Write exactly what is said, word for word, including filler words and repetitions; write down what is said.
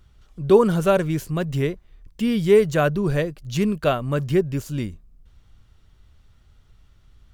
दोन हजार वीस मध्ये ती ये जादू है जिन का मध्ये दिसली.